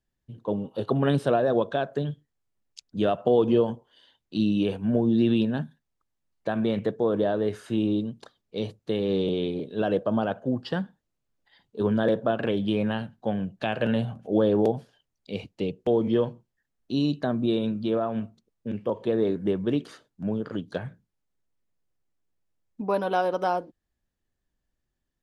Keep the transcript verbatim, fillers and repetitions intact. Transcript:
Con- es como una ensalada de aguacate, lleva pollo y es muy divina. También te podría decir este, la arepa maracucha. Es una arepa rellena con carne, huevo, este, pollo y también lleva un, un toque de, de brix muy rica. Bueno, la verdad,